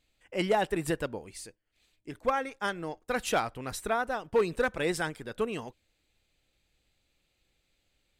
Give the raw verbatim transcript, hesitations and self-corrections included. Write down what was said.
e gli altri Z-Boys, i quali hanno tracciato una strada poi intrapresa anche da Tony Hawk